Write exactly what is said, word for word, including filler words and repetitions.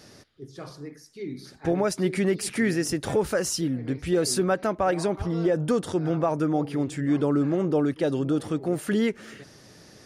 Pour moi, ce n'est qu'une excuse et c'est trop facile. Depuis ce matin, par exemple, il y a d'autres bombardements qui ont eu lieu dans le monde dans le cadre d'autres conflits.